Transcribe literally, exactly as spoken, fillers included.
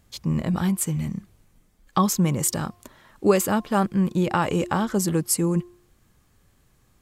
im Einzelnen. Außenminister: U S A planten I A E A-Resolution